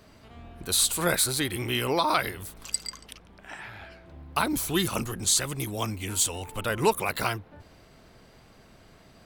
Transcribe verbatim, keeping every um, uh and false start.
The stress is eating me alive. I'm three hundred seventy-one years old, but I look like I'm